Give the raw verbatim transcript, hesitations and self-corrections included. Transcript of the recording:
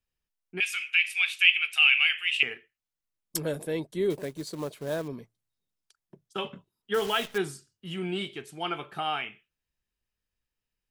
Nissim, thanks so much for taking the time. I appreciate it. Uh, thank you. Thank you so much for having me. So your life is unique. It's one of a kind.